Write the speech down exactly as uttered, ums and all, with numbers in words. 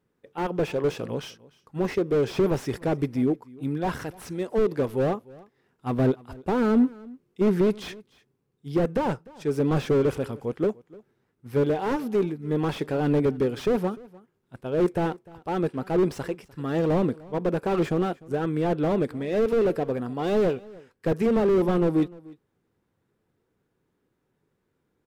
ארבע שלוש שלוש, כמו שבאר שבע שיחקה בדיוק, עם לחץ מאוד גבוה, אבל הפעם איביץ' ידע שזה מה שהולך לחכות לו, ולהבדיל ממה שקרה נגד באר שבע, אתה ראית הפעם את מכבי משחקת מהר לעומק. כבר בדקה הראשונה זה היה מיד לעומק, מעבר לקו הגנה, מהר, קדימה ליובנוביץ'.